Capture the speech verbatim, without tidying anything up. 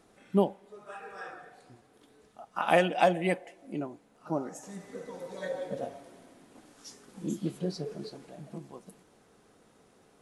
No. I'll, I'll react, you know. Come on. If this happens sometime, don't bother.